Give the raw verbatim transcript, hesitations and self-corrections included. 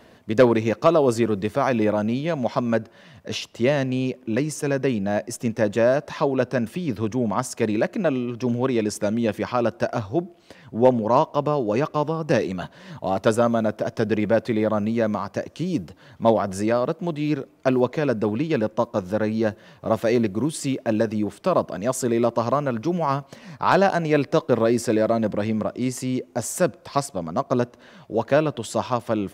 بدوره قال وزير الدفاع الإيراني محمد اشتياني: ليس لدينا استنتاجات حول تنفيذ هجوم عسكري، لكن الجمهورية الإسلامية في حالة تأهب ومراقبة ويقظة دائمة. وتزامنت التدريبات الإيرانية مع تأكيد موعد زيارة مدير الوكالة الدولية للطاقة الذرية رافائيل جروسي الذي يفترض أن يصل إلى طهران الجمعة، على أن يلتقي الرئيس الإيراني إبراهيم رئيسي السبت حسب ما نقلت وكالة الصحافة